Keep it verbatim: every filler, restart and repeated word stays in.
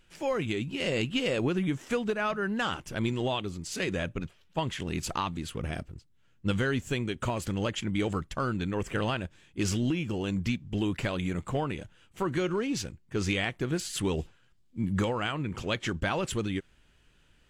for you. Yeah, yeah, whether you've filled it out or not. I mean, the law doesn't say that, but it, functionally it's obvious what happens. And the very thing that caused an election to be overturned in North Carolina is legal in deep blue Cal Unicornia for good reason, because the activists will go around and collect your ballots, whether you